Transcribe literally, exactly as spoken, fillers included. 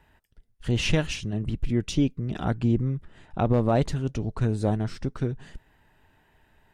Recherchen in Bibliotheken ergeben aber weitere Drucke seiner Stücke